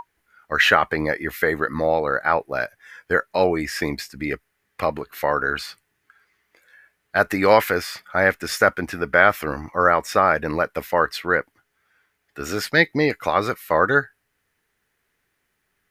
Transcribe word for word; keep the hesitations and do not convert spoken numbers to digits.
or shopping at your favorite mall or outlet, there always seems to be a public farters. At the office, I have to step into the bathroom or outside and let the farts rip. Does this make me a closet farter?